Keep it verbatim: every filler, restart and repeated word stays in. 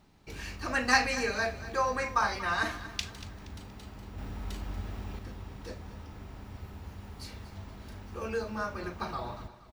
ถ้ามันได้ไม่เยอะโดไม่ไปนะโดเลือกมากไปหรือเปล่า